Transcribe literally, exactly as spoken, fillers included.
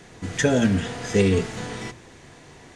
Turn the